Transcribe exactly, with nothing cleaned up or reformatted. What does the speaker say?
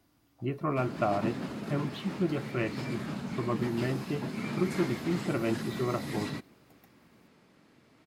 Dietro l'altare è un ciclo di affreschi, probabilmente frutto di più interventi sovrapposti.